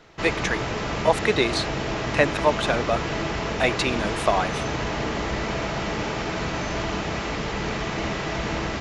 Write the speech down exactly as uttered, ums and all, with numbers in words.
Victory, off Cadiz, tenth of October, eighteen oh five.